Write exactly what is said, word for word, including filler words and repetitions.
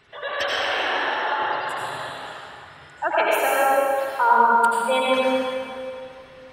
Okay, so um, in